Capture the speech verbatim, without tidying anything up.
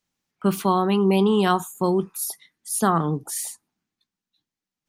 performing many of Fouts' songs.